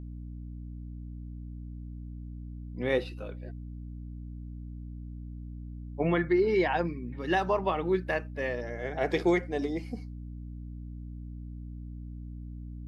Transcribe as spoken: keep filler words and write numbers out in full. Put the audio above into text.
ماشي طيب يعني. امال بايه يا عم؟ لا باربع رجول هت هتخوتنا ليه؟